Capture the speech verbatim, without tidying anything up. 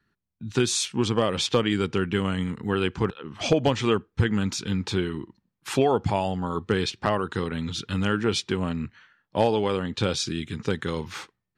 This was about a study that they're doing where they put a whole bunch of their pigments into fluoropolymer-based powder coatings, and they're just doing all the weathering tests that you can think of